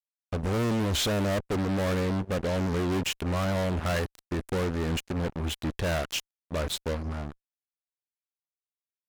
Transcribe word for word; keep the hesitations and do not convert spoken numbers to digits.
A balloon was sent up in the morning, but only reached a mile in height before the instrument was detached by slow men.